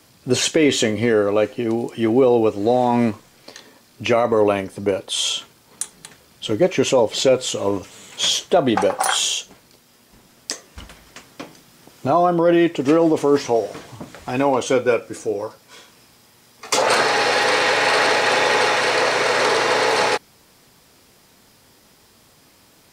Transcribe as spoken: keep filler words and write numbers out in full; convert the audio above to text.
the spacing here like you, you will with long jobber length bits. So get yourself sets of stubby bits. Now I'm ready to drill the first hole. I know I said that before.